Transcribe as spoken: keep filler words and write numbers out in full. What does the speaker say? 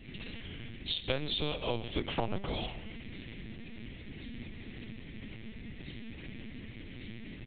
Spencer of the Chronicle.